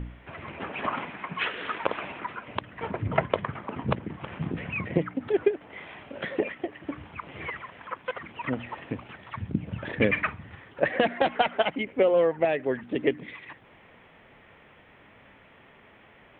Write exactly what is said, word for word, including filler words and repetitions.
He fell over backwards, chicken.